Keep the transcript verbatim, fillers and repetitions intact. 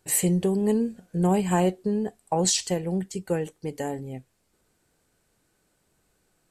Erfindungen, Neuheiten, Ausstellung die Goldmedaille.